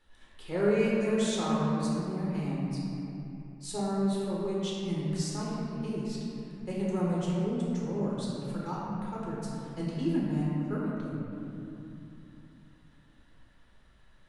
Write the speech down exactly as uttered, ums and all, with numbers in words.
carrying their sorrows in their hands, sorrows for which, in excited haste, they had rummaged old drawers and forgotten cupboards, and even ran hurriedly